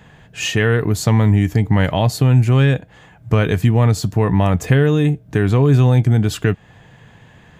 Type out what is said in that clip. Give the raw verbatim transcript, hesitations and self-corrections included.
Share it with someone who you think might also enjoy it. But if you want to support monetarily, there's always a link in the description.